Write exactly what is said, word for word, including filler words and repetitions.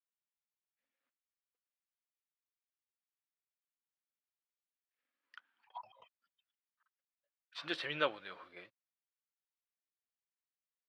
진짜 재밌나 보네요 그게.